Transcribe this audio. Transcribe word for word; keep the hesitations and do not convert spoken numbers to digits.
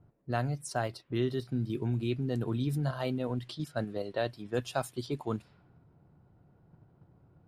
Lange Zeit bildeten die umgebenden Olivenhaine und Kiefernwälder die wirtschaftliche Grundlage.